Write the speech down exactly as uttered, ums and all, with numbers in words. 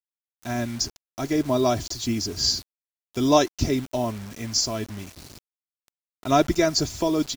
and I gave my life to Jesus, the light came on inside me. And I began to follow